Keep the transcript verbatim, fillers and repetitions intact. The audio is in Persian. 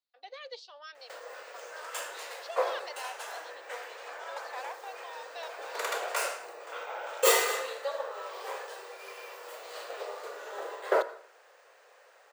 به درد شما هم نمیخورم. شما هم به درد من نمیخورید. دو طرف موافق باشید.